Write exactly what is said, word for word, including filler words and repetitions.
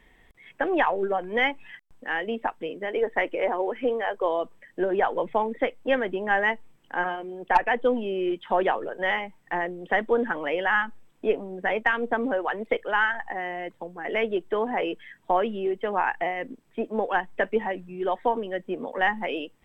咁郵輪咧，啊呢十年即係呢個世紀係好興嘅一個旅遊嘅方式，因為點解咧？誒、嗯，大家中意坐郵輪咧，誒唔使搬行李啦，亦唔使擔心去揾食啦，誒同埋咧，亦都係可以即係話誒節目啊，特別係娛樂方面嘅節目咧係。